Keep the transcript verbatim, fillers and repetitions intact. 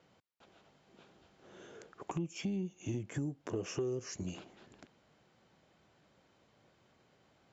включи ютуб про шершней